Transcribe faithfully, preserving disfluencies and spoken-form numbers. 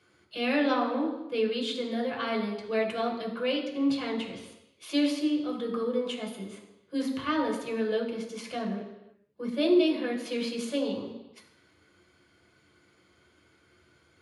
Ere long they reached another island where dwelt a great enchantress, Circe of the golden tresses, whose palace Eurylochus discovered. Within they heard Circe singing,